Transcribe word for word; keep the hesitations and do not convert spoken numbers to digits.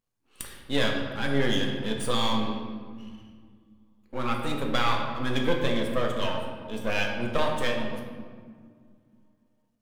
Yeah, I hear you. It's um when I think about, I mean, the good thing is, first off, is that we thought Jalen was